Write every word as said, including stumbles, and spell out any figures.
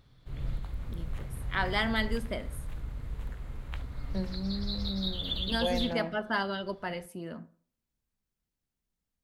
Y pues, hablar mal de ustedes. Mm, no bueno. sé si te ha pasado algo parecido.